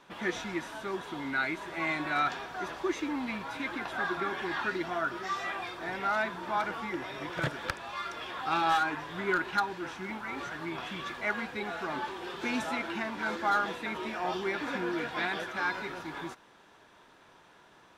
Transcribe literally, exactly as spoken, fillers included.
because she is so, so nice, and uh, is pushing the tickets for the GoPro pretty hard. And I've bought a few because of it. Uh, we are a caliber shooting range. We teach everything from basic handgun firearm safety all the way up to advanced tactics and